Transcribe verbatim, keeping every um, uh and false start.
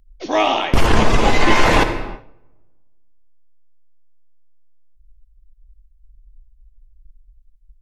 Pride!